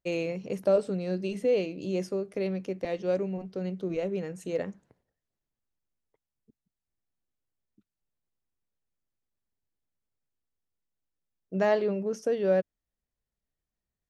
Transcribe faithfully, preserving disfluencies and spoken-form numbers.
eh, Estados Unidos dice, y eso créeme que te va a ayudar un montón en tu vida financiera. Dale, un gusto ayudar.